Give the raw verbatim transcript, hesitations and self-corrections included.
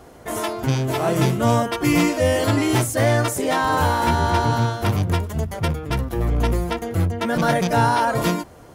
Ahí no piden licencia. Me marcaron